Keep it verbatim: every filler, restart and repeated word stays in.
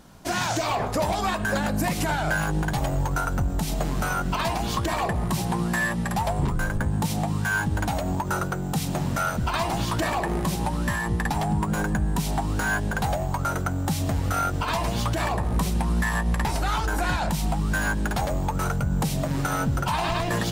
Stopp! Robert, der Ticker! Ein Stopp! Ein Stopp! Ein Stopp! Schnauze! Ein